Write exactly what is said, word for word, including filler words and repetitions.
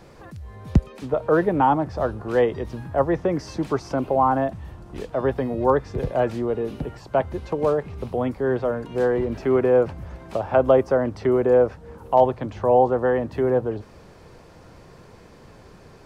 The ergonomics are great. It's everything's super simple on it. Everything works as you would expect it to work. The blinkers are very intuitive. The headlights are intuitive. All the controls are very intuitive. There's